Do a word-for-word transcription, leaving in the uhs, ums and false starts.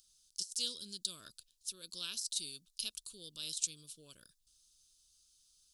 Distill in the dark, through a glass tube kept cool by a stream of water.